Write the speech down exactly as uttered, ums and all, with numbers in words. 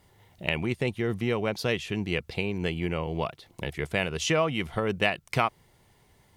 And we think your V O website shouldn't be a pain in the you-know-what. And if you're a fan of the show, you've heard that cop